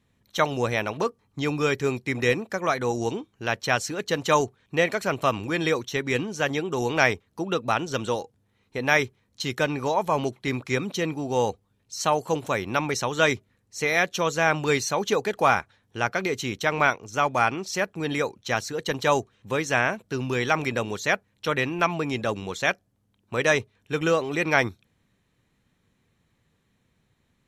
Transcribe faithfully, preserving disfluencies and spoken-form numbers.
Trong mùa hè nóng bức, nhiều người thường tìm đến các loại đồ uống là trà sữa trân châu, nên các sản phẩm nguyên liệu chế biến ra những đồ uống này cũng được bán rầm rộ. Hiện nay, chỉ cần gõ vào mục tìm kiếm trên Google, sau không phẩy năm mươi sáu giây sẽ cho ra mười sáu triệu kết quả là các địa chỉ trang mạng giao bán set nguyên liệu trà sữa trân châu với giá từ mười lăm nghìn đồng một set cho đến năm mươi nghìn đồng một set. Mới đây, lực lượng liên ngành